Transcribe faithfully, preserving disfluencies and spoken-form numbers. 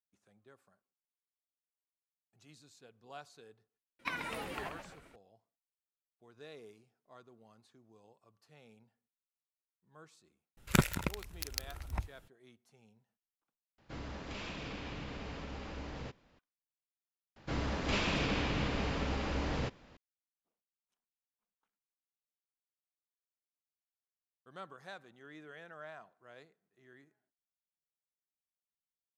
anything different. And Jesus said, "Blessed are the merciful, for they are the ones who will obtain mercy." Go with me to Matthew chapter eighteen. Remember, heaven, you're either in or out, right? You're